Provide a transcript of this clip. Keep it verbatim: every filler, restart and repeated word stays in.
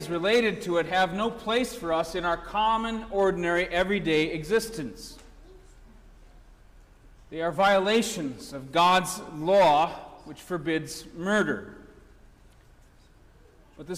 related to it have no place for us in our common, ordinary, everyday existence. They are violations of God's law, which forbids murder.